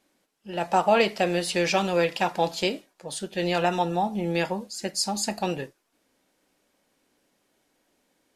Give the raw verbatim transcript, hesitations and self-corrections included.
La parole est à Monsieur Jean-Noël Carpentier, pour soutenir l'amendement numéro sept cent cinquante-deux.